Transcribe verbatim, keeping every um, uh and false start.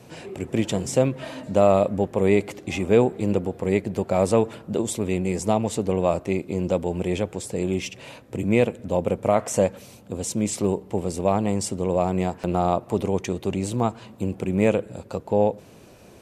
Pripričan sem, da bo projekt živel in da bo projekt dokazal, da v Sloveniji znamo sodelovati in da bo mreža postajališč primer dobre prakse v smislu povezovanja in sodelovanja na področju turizma in primer, kako